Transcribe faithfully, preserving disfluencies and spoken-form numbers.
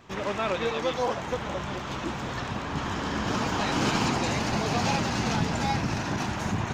Одна родина.